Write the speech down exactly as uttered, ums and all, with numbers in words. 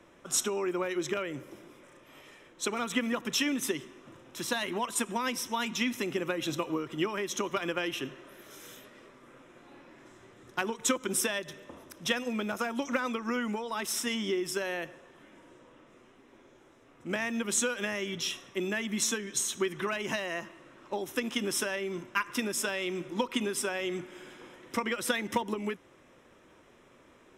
story the way it was going. So when I was given the opportunity to say, what's it, why, why do you think innovation's not working? You're here to talk about innovation. I looked up and said, gentlemen, as I look around the room, all I see is uh, men of a certain age in navy suits with grey hair, all thinking the same, acting the same, looking the same, probably got the same problem with